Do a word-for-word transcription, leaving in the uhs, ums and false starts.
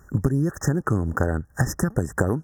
break چھنہٕ کٲم کران اَسہِ کیاہ پَزِ کَرُن